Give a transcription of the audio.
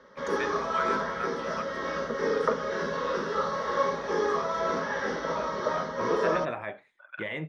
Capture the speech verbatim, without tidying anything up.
بص اقول لك على حاجه، يعني انت